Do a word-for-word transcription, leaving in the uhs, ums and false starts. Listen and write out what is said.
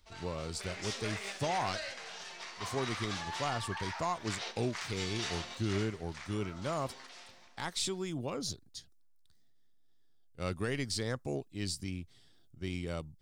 was that what they thought before they came to the class, what they thought was okay or good or good enough actually wasn't. A great example is the the uh,